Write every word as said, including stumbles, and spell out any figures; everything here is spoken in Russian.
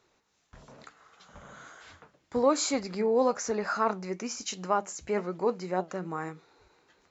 площадь геолог салехард две тысячи двадцать первый год девятое мая